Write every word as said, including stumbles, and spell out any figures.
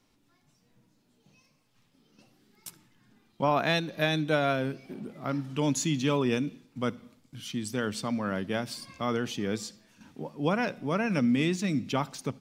Well, and, and uh, I don't see Jillian, but she's there somewhere, I guess. Oh, there she is. What, a, what an amazing juxtaposition.